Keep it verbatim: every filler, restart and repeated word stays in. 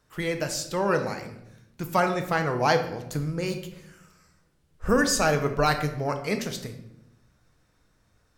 create that storyline to finally find a rival to make her side of a bracket more interesting.